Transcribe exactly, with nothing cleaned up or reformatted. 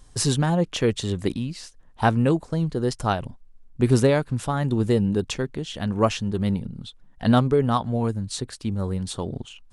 The schismatic churches of the East have no claim to this title, because they are confined within the Turkish and Russian dominions, and number not more than sixty million souls.